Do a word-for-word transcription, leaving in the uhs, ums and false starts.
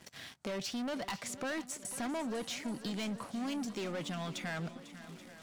They're a team of experts, some of which who even coined the original term